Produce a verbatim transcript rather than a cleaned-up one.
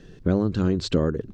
Valentine started.